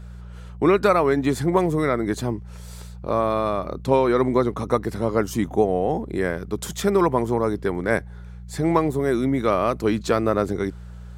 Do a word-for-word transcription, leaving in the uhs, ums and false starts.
오늘따라 왠지 생방송이라는 게 참 어, 더 여러분과 좀 가깝게 다가갈 수 있고, 예, 또 투 채널로 방송을 하기 때문에 생방송의 의미가 더 있지 않나라는 생각이